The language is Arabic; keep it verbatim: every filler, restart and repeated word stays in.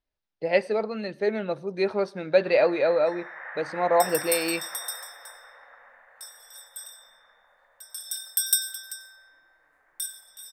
تحس برضه ان الفيلم المفروض يخلص من بدري قوي قوي قوي، بس مره واحده تلاقي ايه.